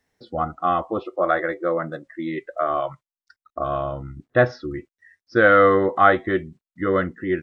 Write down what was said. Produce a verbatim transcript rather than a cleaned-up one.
this one. Uh, first of all, I gotta go and then create um, um, test suite. So I could go and create